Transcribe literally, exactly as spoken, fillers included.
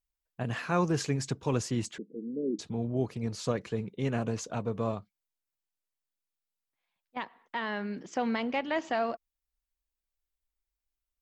and how this links to policies to promote more walking and cycling in Addis Ababa. Yeah, um, so Mengedle, so